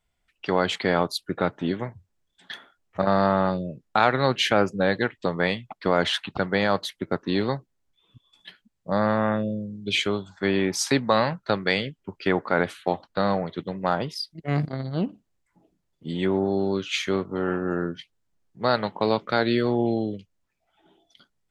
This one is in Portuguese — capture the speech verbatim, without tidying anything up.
que eu acho que é autoexplicativa. Ah, Arnold Schwarzenegger também, que eu acho que também é autoexplicativa. Ah, deixa eu ver. Saban também, porque o cara é fortão e tudo mais. Uhum. E o. Deixa eu ver. Mano, eu colocaria o.